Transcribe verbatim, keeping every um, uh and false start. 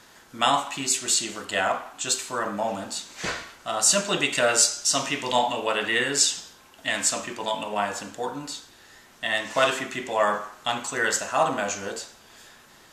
mouthpiece receiver gap just for a moment, uh, simply because some people don't know what it is and some people don't know why it's important, and quite a few people are unclear as to how to measure it.